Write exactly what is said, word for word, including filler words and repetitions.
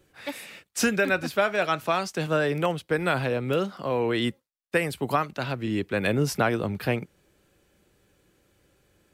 Tiden den er desværre ved at rende fra os. Det har været enormt spændende at have jer med, og i dagens program, der har vi blandt andet snakket omkring